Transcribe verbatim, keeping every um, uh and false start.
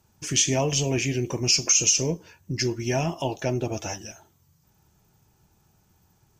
Els oficials elegiren com a successor Jovià al camp de batalla.